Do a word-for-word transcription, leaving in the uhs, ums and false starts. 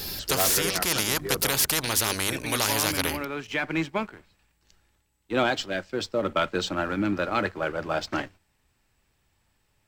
तफसील के लिए पितरस के मज़ामीन मुलाहिज़ा करें। You know, actually, I first thought about this when I remembered that article I read last night.